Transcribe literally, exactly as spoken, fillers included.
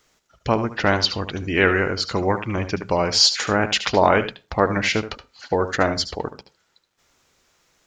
Public transport in the area is coordinated by Strathclyde Partnership for Transport.